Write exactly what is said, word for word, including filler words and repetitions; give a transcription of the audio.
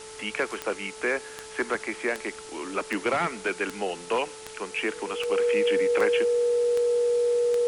antica questa vite, sembra che sia anche la più grande del mondo, con circa una superficie di trecento